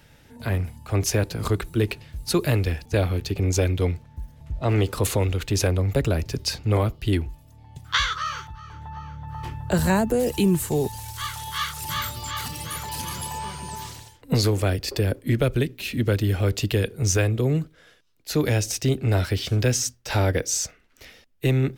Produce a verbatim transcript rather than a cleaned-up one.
Ein Konzertrückblick zu Ende der heutigen Sendung. Am Mikrofon durch die Sendung begleitet Noah Piu. Rabe Info. Soweit der Überblick über die heutige Sendung. Zuerst die Nachrichten des Tages. Im